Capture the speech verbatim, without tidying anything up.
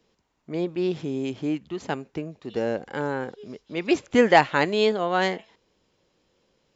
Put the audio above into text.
maybe he he do something to the uh m- maybe steal the honey or what